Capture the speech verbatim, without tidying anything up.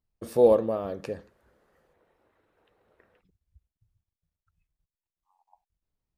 forma anche.